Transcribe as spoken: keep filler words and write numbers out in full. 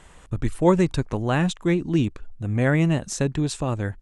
But before they took the last great leap, the marionette said to his father,